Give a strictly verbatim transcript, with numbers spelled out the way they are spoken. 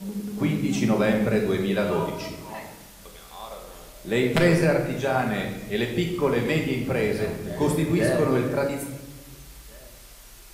quindici novembre duemiladodici. Le imprese artigiane e le piccole e medie imprese costituiscono il tradizionale